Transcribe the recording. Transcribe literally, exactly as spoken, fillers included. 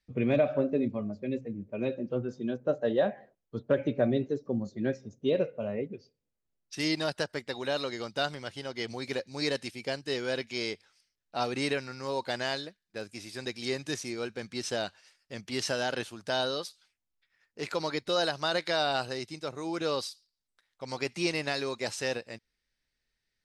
tu primera fuente de información es el Internet. Entonces, si no estás allá, pues prácticamente es como si no existieras para ellos. Sí, no, está espectacular lo que contás. Me imagino que es muy, gra- muy gratificante de ver que abrieron un nuevo canal de adquisición de clientes y de golpe empieza, empieza a dar resultados. Es como que todas las marcas de distintos rubros como que tienen algo que hacer en